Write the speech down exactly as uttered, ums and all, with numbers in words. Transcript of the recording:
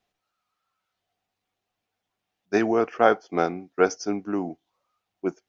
They were tribesmen dressed in blue, with